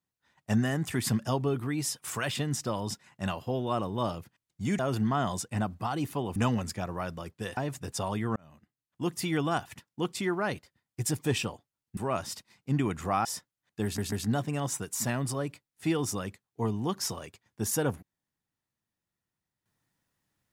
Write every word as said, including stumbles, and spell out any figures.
And then through some elbow grease, fresh installs, and a whole lot of love, you thousand miles and a body full of no one's got a ride like this. That's all your own. Look to your left. Look to your right. It's official. Rust into a dry. There's, there's there's nothing else that sounds like, feels like, or looks like the set of